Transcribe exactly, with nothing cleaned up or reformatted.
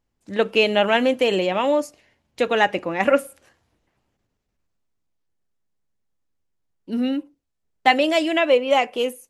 lo que normalmente le llamamos chocolate con arroz. Ujú. También hay una bebida que es